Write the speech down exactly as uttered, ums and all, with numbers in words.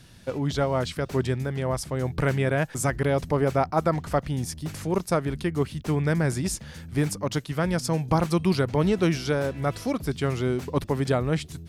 ujrzała światło dzienne, miała swoją premierę. Za grę odpowiada Adam Kwapiński, twórca wielkiego hitu Nemesis, więc oczekiwania są bardzo duże, bo nie dość, że na twórcy ciąży odpowiedzialność,